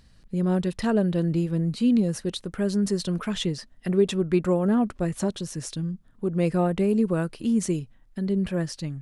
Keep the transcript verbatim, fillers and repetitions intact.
The amount of talent and even genius which the present system crushes, and which would be drawn out by such a system, would make our daily work easy and interesting.